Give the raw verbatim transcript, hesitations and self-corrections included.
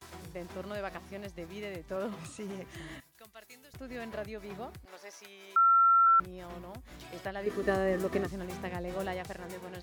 de entorno, de vacaciones, de vida, de todo. Sí, compartiendo estudio en Radio Vigo, no sé si... o no, está la diputada del Bloque Nacionalista Galego, Laia Fernández. Buenos